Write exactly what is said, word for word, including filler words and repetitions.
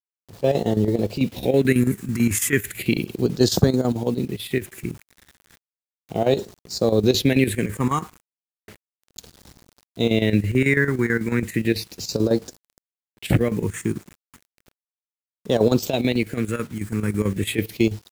Okay, and you're going to keep holding the shift key. With this finger, I'm holding the shift key. All right, so this menu is going to come up. And here we are going to just select troubleshoot. Yeah, once that menu comes up, you can let go of the shift key.